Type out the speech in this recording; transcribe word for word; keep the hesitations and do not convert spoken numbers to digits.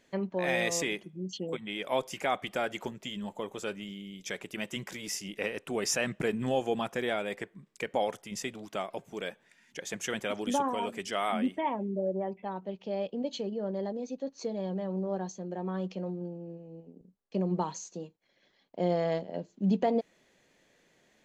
È un Eh po' sì, che dice, quindi o ti capita di continuo qualcosa di, cioè che ti mette in crisi e tu hai sempre nuovo materiale che, che porti in seduta, oppure cioè, semplicemente lavori su quello ma che già hai. dipende in realtà, perché invece io nella mia situazione a me un'ora sembra mai che non, che non basti. Eh, dipende